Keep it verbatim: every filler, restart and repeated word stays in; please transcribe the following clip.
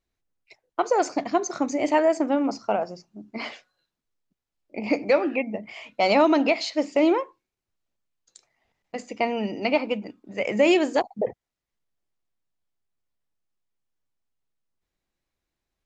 خمسة خمسة وخمسين اسعاف ده اصلا فيلم مسخره اساسا. جامد جدا. يعني هو ما نجحش في السينما، بس كان ناجح جدا زي, زي بالظبط.